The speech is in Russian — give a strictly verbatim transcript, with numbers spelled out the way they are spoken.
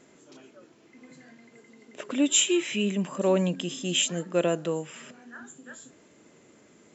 включи фильм хроники хищных городов